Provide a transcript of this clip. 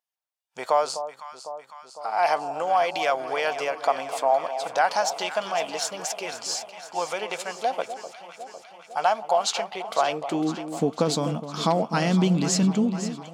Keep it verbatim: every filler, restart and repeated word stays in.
because I have no idea where they are coming from. So that has taken my listening skills to a very different level. And I'm constantly trying to focus on how I am being listened to